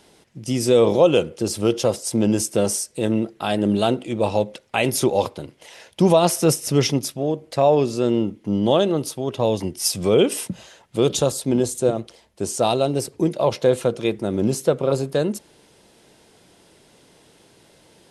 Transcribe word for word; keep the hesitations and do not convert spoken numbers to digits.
diese Rolle des Wirtschaftsministers in einem Land überhaupt einzuordnen. Du warst es zwischen zweitausendneun und zweitausendzwölf Wirtschaftsminister des Saarlandes und auch stellvertretender Ministerpräsident.